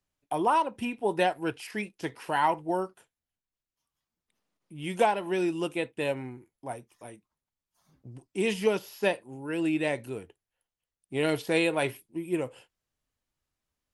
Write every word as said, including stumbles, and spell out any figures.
a lot of people that retreat to crowd work, you got to really look at them like, like, is your set really that good? You know what I'm saying? Like, you know,